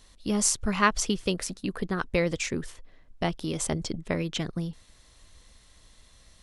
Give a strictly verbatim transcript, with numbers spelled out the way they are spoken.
Yes, perhaps he thinks you could not bear the truth, Becky assented very gently.